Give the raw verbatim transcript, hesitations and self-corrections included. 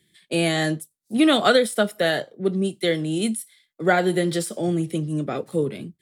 and, you know, other stuff that would meet their needs rather than just only thinking about coding.